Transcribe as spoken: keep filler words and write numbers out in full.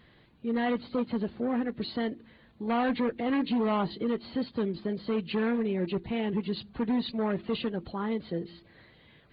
The United States has a four hundred percent larger energy loss in its systems than, say, Germany or Japan, who just produce more efficient appliances.